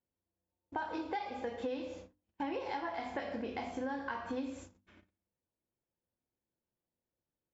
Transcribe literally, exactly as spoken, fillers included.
But if that is the case, can we ever expect to be excellent artists?